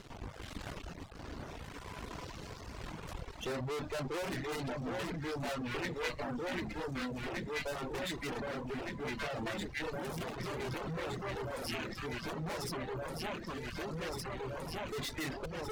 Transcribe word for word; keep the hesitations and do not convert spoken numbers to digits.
Сейчас будет контроль, контроль, контроль, контроль, контроль, контроль, контроль,